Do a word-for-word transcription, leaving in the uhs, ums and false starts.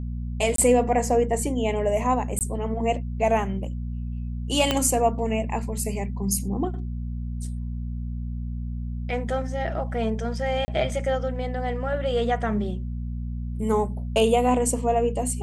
Él se iba para su habitación y ella no lo dejaba. Es una mujer grande. Y él no se va a poner a forcejear con su mamá. Entonces, ok, entonces él se quedó durmiendo en el mueble y ella también. No, ella agarró y se fue a la habitación